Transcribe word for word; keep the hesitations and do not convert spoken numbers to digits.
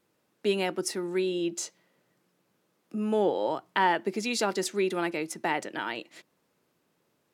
being able to read more, uh, because usually I'll just read when I go to bed at night.